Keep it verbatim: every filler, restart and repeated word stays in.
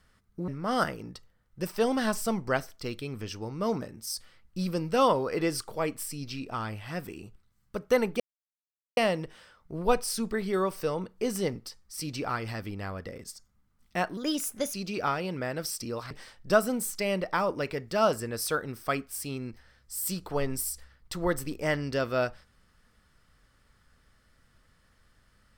In mind, the film has some breathtaking visual moments, even though it is quite C G I heavy. But then again, what superhero film isn't C G I heavy nowadays? At least the C G I in Man of Steel doesn't stand out like it does in a certain fight scene sequence towards the end of a